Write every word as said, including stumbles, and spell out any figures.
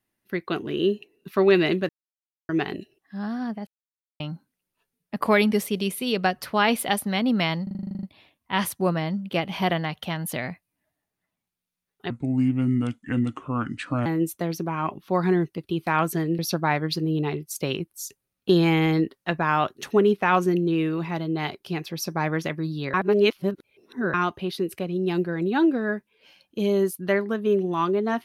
frequently for women, but for men. Ah, that's interesting. According to C D C, about twice as many men as women get head and neck cancer. I believe in the in the current trends, there's about four hundred fifty thousand survivors in the United States and about twenty thousand new head and neck cancer survivors every year. I mean, if how patients getting younger and younger is they're living long enough